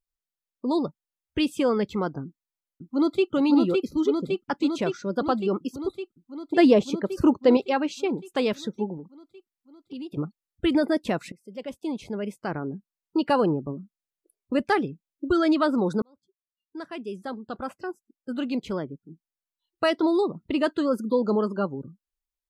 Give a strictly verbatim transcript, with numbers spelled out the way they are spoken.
Лола присела на чемодан. Внутри, кроме внутри, нее и служителя, отвечавшего за подъем и спуск, до ящиков с фруктами и овощами, стоявших в углу, и, видимо, предназначавшихся для гостиничного ресторана, никого не было. В Италии было невозможно молчать, находясь в замкнутом пространстве с другим человеком. Поэтому Лола приготовилась к долгому разговору.